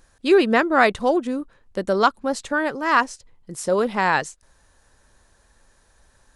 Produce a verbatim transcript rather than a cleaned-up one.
You remember I told you that the luck must turn at last, and so it has.